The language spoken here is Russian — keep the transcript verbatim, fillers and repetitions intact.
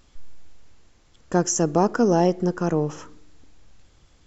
как собака лает на коров